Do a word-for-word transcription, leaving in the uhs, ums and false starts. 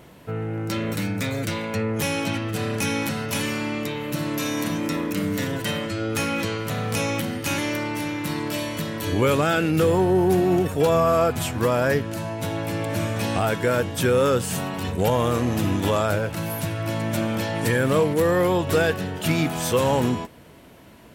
Well, I know what's right. I got just one life in a world that keeps on